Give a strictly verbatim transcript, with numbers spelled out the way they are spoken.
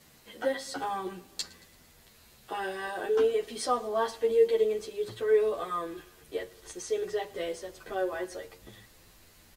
this. Um, uh, I mean, if you saw the last video getting into U tutorial, um, yeah, it's the same exact day, so that's probably why it's like